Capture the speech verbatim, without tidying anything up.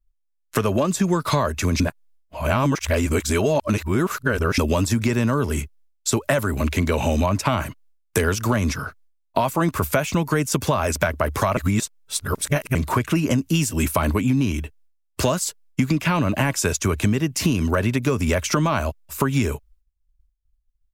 For the ones who work hard to ensure the ones who get in early so everyone can go home on time. There's Grainger, offering professional-grade supplies backed by product we use and quickly and easily find what you need. Plus, you can count on access to a committed team ready to go the extra mile for you.